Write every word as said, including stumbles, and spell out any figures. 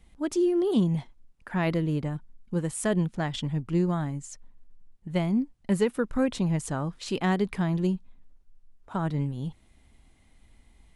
"What do you mean?" cried Alida, with a sudden flash in her blue eyes. Then, as if reproaching herself, she added kindly, "Pardon me."